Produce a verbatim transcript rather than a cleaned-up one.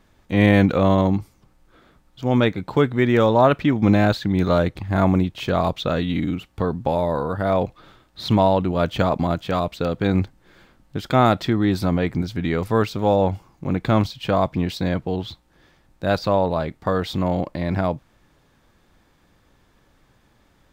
and um, just want to make a quick video. A lot of people have been asking me like how many chops I use per bar, or how small do I chop my chops up, and there's kind of two reasons I'm making this video. First of all, when it comes to chopping your samples, that's all like personal, and how